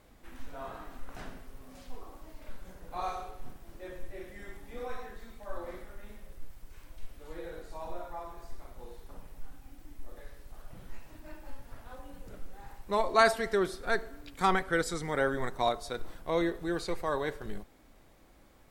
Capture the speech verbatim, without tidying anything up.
No, last week there was a comment, criticism, whatever you want to call it, said, oh, you're, we were so far away from you.